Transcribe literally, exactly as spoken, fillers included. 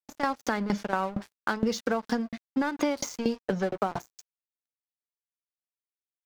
auf seine Frau angesprochen, nannte er sie The Boss.